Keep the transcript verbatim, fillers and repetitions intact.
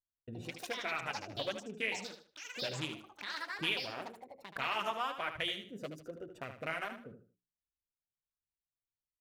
यदि शिक्षकाः न भवन्ति चेत् तर्हि के वा काः वा पाठयन्ति संस्कृतछात्राणां कृते?